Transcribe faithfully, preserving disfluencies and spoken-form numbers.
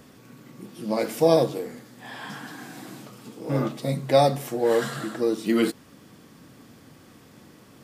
It was my father. Well, thank God for it, because he was